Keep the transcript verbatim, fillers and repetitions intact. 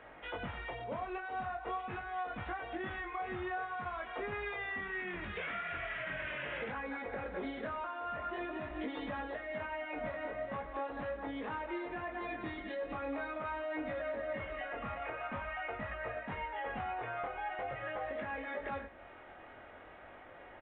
बोला बोला छठी मैया की। राइटर विराज मुखिया ले आएंगे, अटल बिहारी राज डीजे मंगवाएंगे।